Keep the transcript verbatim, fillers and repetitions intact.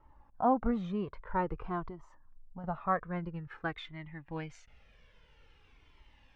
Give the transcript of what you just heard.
"Oh, Brigitte!" cried the Countess, with a heart-rending inflection in her voice.